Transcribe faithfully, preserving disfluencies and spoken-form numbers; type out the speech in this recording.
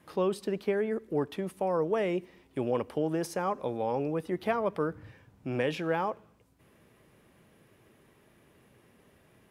close to the carrier or too far away, you'll want to pull this out along with your caliper, measure out